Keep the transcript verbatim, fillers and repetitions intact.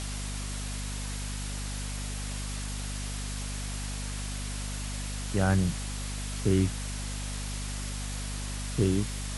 Yani keyif, keyif